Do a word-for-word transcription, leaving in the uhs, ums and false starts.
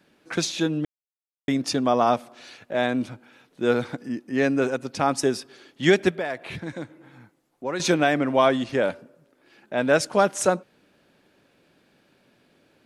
Christian meeting in my life, and the Ian at the time says, "You at the back, what is your name and why are you here?" And that's quite something.